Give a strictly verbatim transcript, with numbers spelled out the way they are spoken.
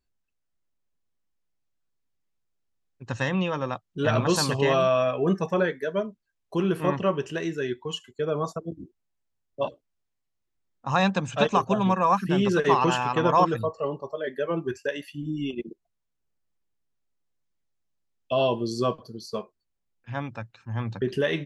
انت فاهمني ولا لا؟ لا، يعني مثلا بص، هو مكان. وانت طالع الجبل كل مم. فترة بتلاقي زي كشك كده مثلا. اه، اه، انت مش بتطلع ايوه كله فاهمك. مره واحده، انت في زي بتطلع على كشك على كده كل مراحل. فترة وانت طالع الجبل بتلاقي فيه. اه بالظبط بالظبط. فهمتك فهمتك. بتلاقي